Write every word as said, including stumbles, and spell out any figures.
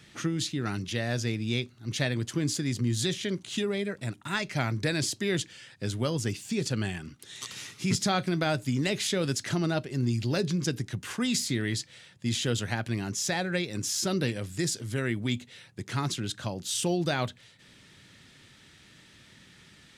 Cruise here on Jazz eighty-eight. I'm chatting with Twin Cities musician, curator, and icon Dennis Spears, as well as a theater man. He's talking about the next show that's coming up in the Legends at the Capri series. These shows are happening on Saturday and Sunday of this very week. The concert is called Sold Out.